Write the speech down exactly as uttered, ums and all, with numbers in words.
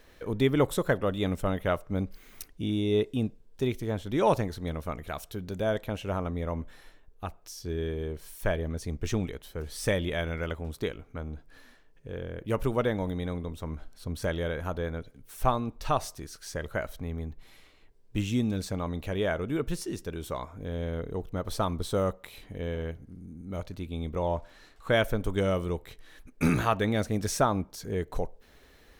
Och det är väl också självklart genomförandekraft, men är inte riktigt kanske det jag tänker som genomförandekraft. Det där kanske det handlar mer om att eh, färga med sin personlighet, för sälj är en relationsdel. Men eh, jag provade en gång i min ungdom som, som säljare, hade en fantastisk säljchef i min begynnelsen av min karriär, och du gjorde precis det du sa. Eh, jag åkte med på sambesök, eh, mötet gick inget bra, chefen tog över och hade en ganska intressant eh, kort